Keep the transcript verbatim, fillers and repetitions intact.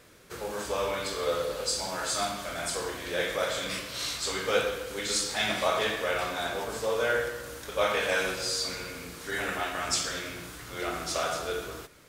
overflow into a, a smaller sump, and that's where we do the egg collection. So we put, we just hang a bucket right on that overflow there. The bucket has some three hundred micron screen glued on the sides of it.